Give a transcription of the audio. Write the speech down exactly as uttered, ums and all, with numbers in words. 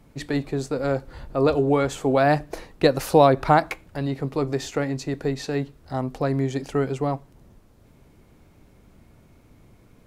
Speakers that are a little worse for wear, get the Fly Pack, and you can plug this straight into your P C and play music through it as well.